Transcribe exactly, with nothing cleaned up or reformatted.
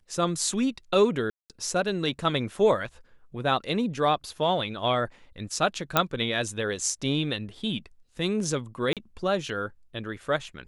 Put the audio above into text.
Some sweet odors suddenly coming forth, without any drops falling, are, in such a company as there is steam and heat, things of great pleasure and refreshment.